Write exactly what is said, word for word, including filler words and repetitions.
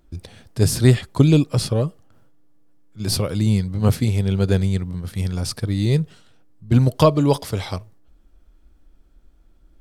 تسريح كل الأسرى الإسرائيليين بما فيهن المدنيين وبما فيهن العسكريين، بالمقابل وقف الحرب.